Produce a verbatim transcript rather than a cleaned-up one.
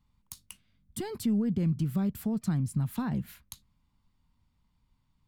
twenty wey dem divide four times na five.